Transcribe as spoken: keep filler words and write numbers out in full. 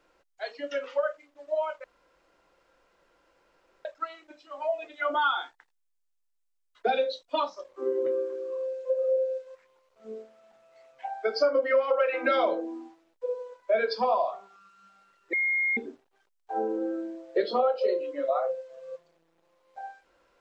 as you've been working toward that dream that you're holding in your mind, that it's possible, that some of you already know that it's hard. It's hard changing your life.